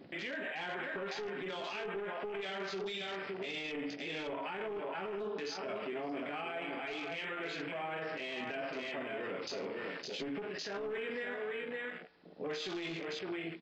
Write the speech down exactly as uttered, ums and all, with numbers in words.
If you're an average person, you know, I work forty hours a week, and, you know, I don't I don't look this stuff. You know, I'm a guy, I eat hamburgers and fries, and that's what I'm trying to work. So, so should we put the celery in there, or should we, or should we